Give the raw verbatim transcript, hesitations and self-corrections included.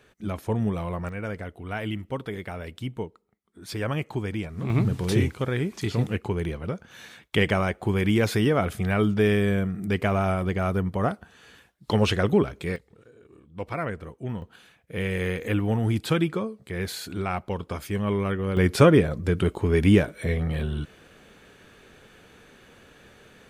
la fórmula o la manera de calcular el importe que cada equipo... Se llaman escuderías, ¿no? Uh-huh. ¿Me podéis sí. corregir? Sí, Son sí. escuderías, ¿verdad? Que cada escudería se lleva al final de, de, cada, de cada temporada. ¿Cómo se calcula? Que dos parámetros. Uno, eh, el bonus histórico, que es la aportación a lo largo de la historia de tu escudería en el...